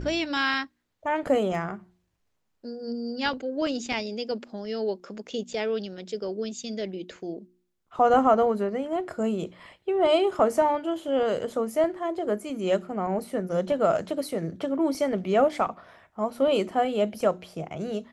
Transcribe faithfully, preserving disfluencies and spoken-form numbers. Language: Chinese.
可以吗？当然可以呀。嗯，要不问一下你那个朋友，我可不可以加入你们这个温馨的旅途？好的，好的，我觉得应该可以，因为好像就是首先它这个季节可能选择这个这个选这个路线的比较少，然后所以它也比较便宜。